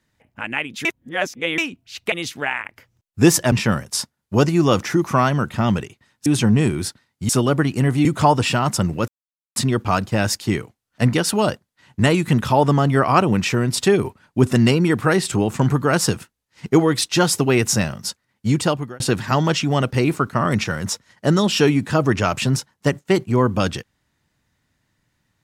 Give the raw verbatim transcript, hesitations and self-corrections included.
On ninety-two, just gave Spanish Rock. This insurance. Whether you love true crime or comedy, news or news, celebrity interview, you call the shots on what's in your podcast queue. And guess what? Now you can call them on your auto insurance too with the Name Your Price tool from Progressive. It works just the way it sounds. You tell Progressive how much you want to pay for car insurance, and they'll show you coverage options that fit your budget.